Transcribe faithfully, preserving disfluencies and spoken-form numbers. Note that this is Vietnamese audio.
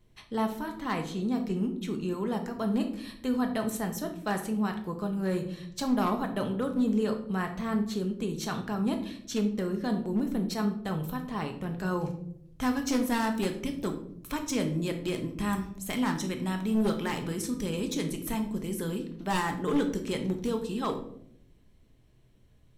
là phát thải khí nhà kính chủ yếu là carbonic từ hoạt động sản xuất và sinh hoạt của con người, trong đó hoạt động đốt nhiên liệu mà than chiếm tỷ trọng cao nhất, chiếm tới gần bốn mươi phần trăm tổng phát thải toàn cầu. Theo các chuyên gia, việc tiếp tục phát triển nhiệt điện than sẽ làm cho Việt Nam đi ngược lại với xu thế chuyển dịch xanh của thế giới và nỗ lực thực hiện mục tiêu khí hậu